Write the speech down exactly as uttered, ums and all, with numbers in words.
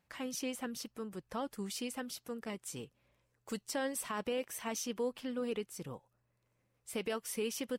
한 시 삼십 분부터 두 시 삼십 분까지 구천사백사십오 킬로헤르츠로 새벽 세 시부터